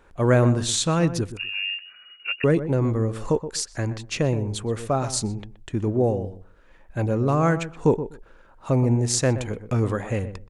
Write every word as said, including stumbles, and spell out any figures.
Around the sides of the ship, a great number of hooks and chains were fastened to the wall, and a large hook hung in the center overhead.